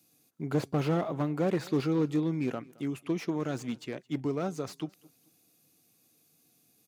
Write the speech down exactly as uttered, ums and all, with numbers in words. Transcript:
Госпожа Вангари служила делу мира и устойчивого развития и была заступ...